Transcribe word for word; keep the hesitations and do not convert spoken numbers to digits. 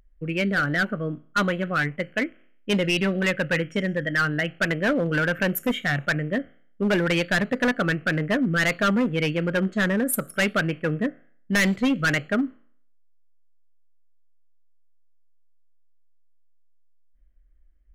உடைய நாளாகவும் அமைய வாழ்த்துக்கள். இந்த வீடியோ உங்களுக்கு பிடிச்சிருந்ததுன்னா லைக் பண்ணுங்க, உங்களோட ஃப்ரெண்ட்ஸ்க்கு ஷேர் பண்ணுங்க, உங்களுடைய கருத்துக்களை கமெண்ட் பண்ணுங்க. மறக்காம இறையமுதம் சேனலை சப்ஸ்கிரைப் பண்ணிக்கோங்க. நன்றி, வணக்கம்.